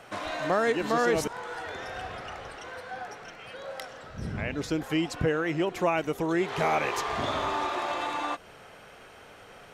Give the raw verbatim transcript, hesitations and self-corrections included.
Murray, Murray. Anderson feeds Perry. He'll try the three. Got it.